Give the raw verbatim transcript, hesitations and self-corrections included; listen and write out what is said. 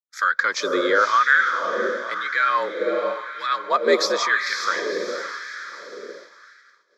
for a Coach of the Year honor, and you go, well, what makes this year different?